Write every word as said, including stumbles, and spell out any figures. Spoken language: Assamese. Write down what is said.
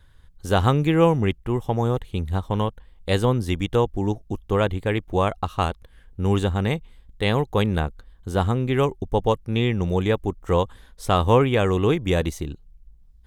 জাহাংগীৰৰ মৃত্যুৰ সময়ত সিংহাসনত এজন জীৱিত পুৰুষ উত্তৰাধিকাৰী পোৱাৰ আশাত নুৰজাহানে তেওঁৰ কন্যাক জাহাংগীৰৰ উপপত্নীৰ নোমলীয়া পুত্ৰ শ্বাহৰয়াৰলৈ বিয়া দিছিল।